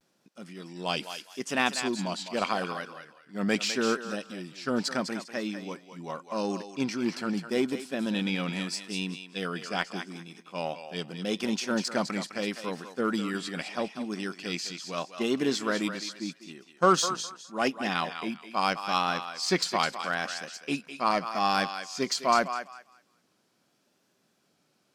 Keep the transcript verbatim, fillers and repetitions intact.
of your life. It's an absolute must. You got to hire the right lawyer. You're going to make sure that your insurance companies pay you what you are owed. Injury attorney David Feminini and his team, they are exactly who you need to call. They have been making insurance companies pay for over thirty years. They're going to help you with your case as well. David is ready to speak to you personally right now. eight five five, six five, crash. That's eight five five, six five